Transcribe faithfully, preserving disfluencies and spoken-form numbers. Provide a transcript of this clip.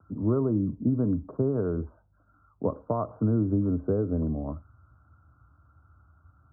really even cares what Fox News even says anymore.